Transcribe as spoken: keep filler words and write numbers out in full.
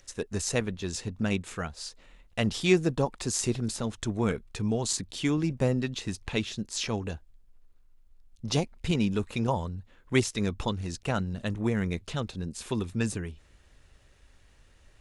that the savages had made for us, and here the doctor set himself to work to more securely bandage his patient's shoulder. Jack Penny looking on, resting upon his gun and wearing a countenance full of misery.